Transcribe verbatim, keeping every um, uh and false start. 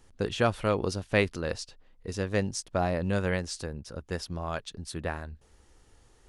That Joffre was a fatalist is evinced by another instance of this march in Sudan.